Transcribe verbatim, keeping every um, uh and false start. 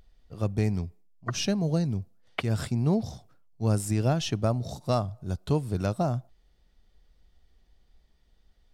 רבנו, משה מורנו, כי החינוך הוא הזירה שבה מוכרע לטוב ולרע